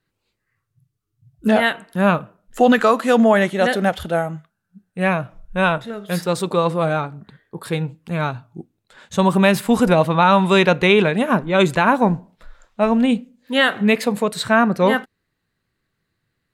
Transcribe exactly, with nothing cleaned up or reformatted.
Ja. ja. ja. Vond ik ook heel mooi dat je dat ja. toen hebt gedaan. Ja, ja. Klopt. En het was ook wel van, ja, ook geen, ja... Sommige mensen vroegen het wel van, waarom wil je dat delen? Ja, juist daarom. Waarom niet? Ja. Niks om voor te schamen, toch? Ja.